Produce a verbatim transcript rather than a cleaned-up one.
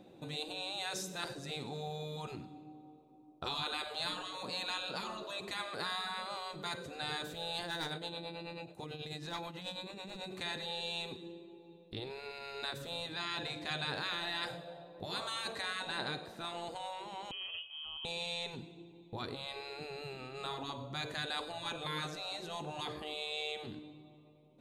به يستهزئون أولم يروا إلى الأرض كم أنبتنا فيها من كل زوج كريم إن في ذلك لآية وما كان أكثرهم مؤمنين وإن ربك لهو العزيز الرحيم